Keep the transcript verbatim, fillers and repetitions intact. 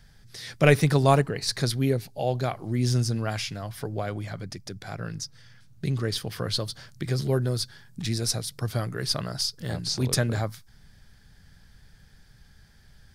But I think a lot of grace, because we have all got reasons and rationale for why we have addictive patterns. Being graceful for ourselves, because Lord knows Jesus has profound grace on us, and Absolutely. we tend to have